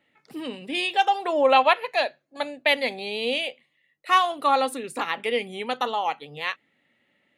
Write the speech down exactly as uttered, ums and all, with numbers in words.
หือ พี่ก็ต้องดูแล้วว่า ถ้าเกิดมันเป็นอย่างงี้ ถ้าองค์กรเราสื่อสารกันอย่างงี้มาตลอด อย่างเงี้ย